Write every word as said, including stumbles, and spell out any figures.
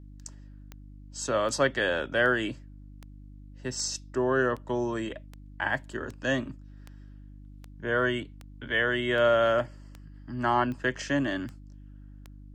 So it's like a very historically accurate thing. Very, very uh, non-fiction and